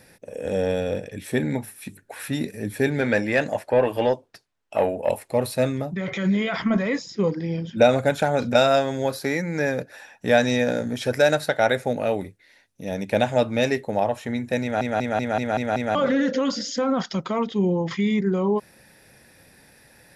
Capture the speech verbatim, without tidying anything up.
آه، الفيلم في, في الفيلم مليان افكار غلط او افكار سامة. ده كان ايه، احمد عز ولا ايه؟ لا، ما كانش احمد، ده ممثلين آه، يعني آه، مش هتلاقي نفسك عارفهم قوي. يعني كان احمد مالك وما اعرفش مين تاني مع مع مع مع مع مع اه، مع ليلة راس السنة افتكرته في اللي هو